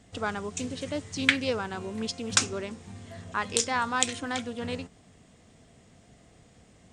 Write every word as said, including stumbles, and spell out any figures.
বানাবো, কিন্তু সেটা চিনি দিয়ে বানাবো মিষ্টি মিষ্টি করে। আর এটা আমার রিসোনার দুজনেরই